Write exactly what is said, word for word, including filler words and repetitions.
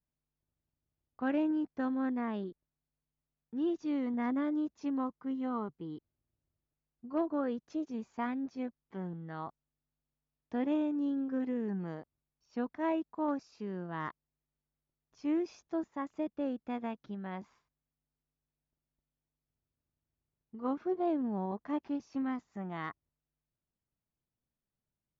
これに伴い、にじゅうしちにち木曜日、ごごいちじさんじゅっぷんのトレーニングルーム初回講習は中止とさせていただきます。ご不便をおかけしますが、